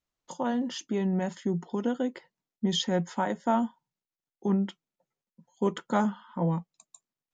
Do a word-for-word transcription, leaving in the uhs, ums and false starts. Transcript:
Hauptrollen spielen Matthew Broderick, Michelle Pfeiffer und Rutger Hauer.